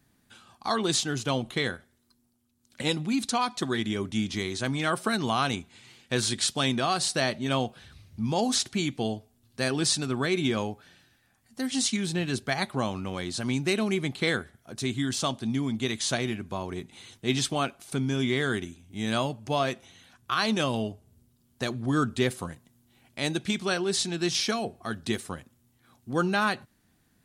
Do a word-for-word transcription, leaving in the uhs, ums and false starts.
Our listeners don't care. And we've talked to radio D Js. I mean, our friend Lonnie has explained to us that, you know, most people that listen to the radio, they're just using it as background noise. I mean, they don't even care to hear something new and get excited about it. They just want familiarity, you know. But I know that we're different. And the people that listen to this show are different. We're not